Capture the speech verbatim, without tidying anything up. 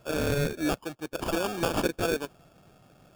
eh, la computación más cerca de